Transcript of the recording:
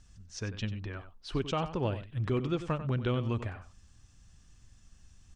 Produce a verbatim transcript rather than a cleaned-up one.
said Jimmie Dale. "Switch off the light and go to the front window and look out."